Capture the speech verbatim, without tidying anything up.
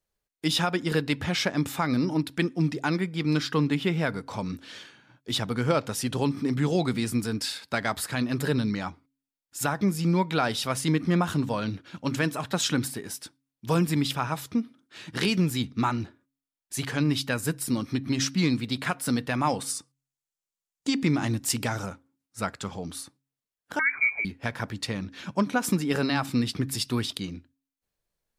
Ich habe Ihre Depesche empfangen und bin um die angegebene Stunde hierher gekommen. Ich habe gehört, dass Sie drunten im Büro gewesen sind. Da gab's kein Entrinnen mehr. Sagen Sie nur gleich, was Sie mit mir machen wollen, und wenn's auch das Schlimmste ist. Wollen Sie mich verhaften? Reden Sie, Mann! Sie können nicht da sitzen und mit mir spielen wie die Katze mit der Maus. Gib ihm eine Zigarre, sagte Holmes. Herr Kapitän, und lassen Sie Ihre Nerven nicht mit sich durchgehen.